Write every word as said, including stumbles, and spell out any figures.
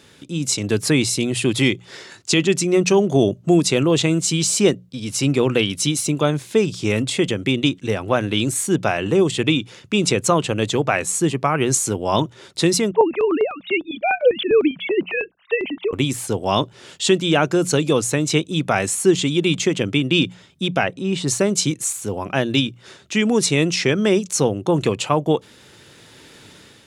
疫情的最新数据，截至今天中午，目前洛杉矶县已经有累积新冠肺炎确诊病例两万零四百六十例，并且造成了九百四十八人死亡，呈现共有两千一百二十六例确诊，三十九例死亡。圣地牙哥则有三千一百四十一例确诊病例，一百一十三起死亡案例。据目前全美总共有超过